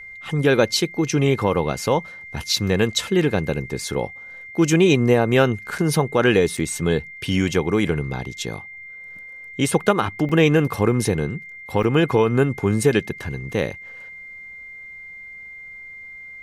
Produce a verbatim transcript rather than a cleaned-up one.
한결같이 꾸준히 걸어가서 마침내는 천리를 간다는 뜻으로 꾸준히 인내하면 큰 성과를 낼 수 있음을 비유적으로 이루는 말이죠. 이 속담 앞부분에 있는 걸음새는 걸음을 걷는 본새를 뜻하는데